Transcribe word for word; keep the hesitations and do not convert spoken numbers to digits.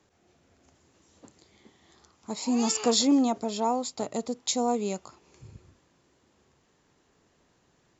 афина скажи мне пожалуйста этот человек